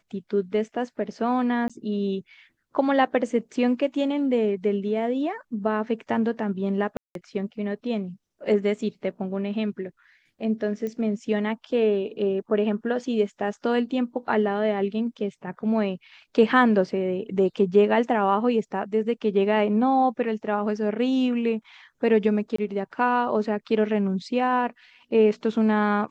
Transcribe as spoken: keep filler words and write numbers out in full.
actitud de estas personas y como la percepción que tienen de, del día a día va afectando también la percepción que uno tiene. Es decir, te pongo un ejemplo. Entonces menciona que, eh, por ejemplo, si estás todo el tiempo al lado de alguien que está como de, quejándose de, de que llega al trabajo y está desde que llega de no, pero el trabajo es horrible, pero yo me quiero ir de acá, o sea, quiero renunciar, eh, esto es una,